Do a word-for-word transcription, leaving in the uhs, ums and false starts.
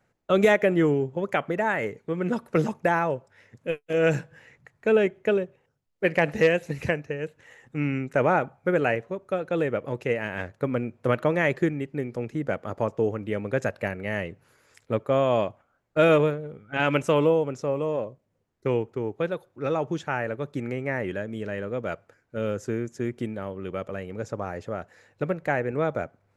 ต้องแยกกันอยู่เพราะว่ากลับไม่ได้เพราะมันล็อกมันล็อกดาวน์เออก็เลยก็เลยเป็นการเทสเป็นการเทสอืมแต่ว่าไม่เป็นไรพวกก็ก็เลยแบบโอเคอ่าอ่าก็มันแต่มันก็ง่ายขึ้นนิดนึงตรงที่แบบอ่ะพอตัวคนเดียวมันก็จัดการง่ายแล้วก็เอออ่ามันโซโล่มันโซโล่ถูกถูกเพราะแล้วแล้วเราผู้ชายเราก็กินง่ายๆอยู่แล้วมีอะไรเราก็แบบเออซื้อซื้อกินเอาหรือแบบอะไรอย่างเงี้ยมันก็สบายใช่ป่ะแล้วมันกลายเป็นว่าแบบ